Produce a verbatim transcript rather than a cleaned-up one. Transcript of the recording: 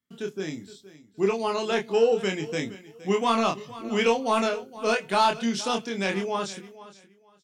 to things. We don't want to let go of anything. We want to. We don't want to let God do something that He wants to.